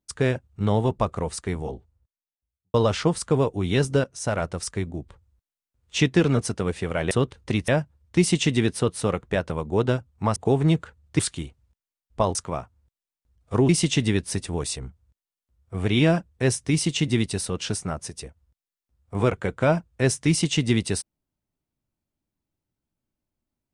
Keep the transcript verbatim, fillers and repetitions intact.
Новопокровской вол. Балашовского уезда Саратовской губ. четырнадцатого февраля тысяча девятьсот сорок пятого года, Московник, Тывский. Полсква. Ру тысяча девятьсот восемь. В РИА С тысяча девятьсот шестнадцать. В РКК С тысяча девятьсот